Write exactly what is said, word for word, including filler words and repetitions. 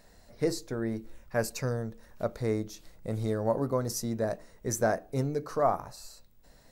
history has turned a page in here. And what we're going to see that is that in the cross,